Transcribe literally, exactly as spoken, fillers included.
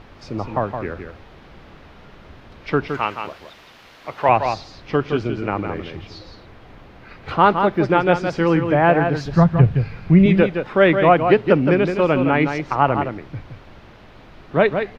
It's in the heart here. Church conflict across churches and denominations. Conflict is not necessarily bad or destructive. We need to pray, God, get the Minnesota nice out of me. Right?